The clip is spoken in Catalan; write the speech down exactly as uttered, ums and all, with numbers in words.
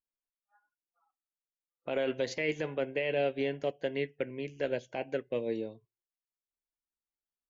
Però els vaixells amb bandera havien d'obtenir permís de l'estat del pavelló.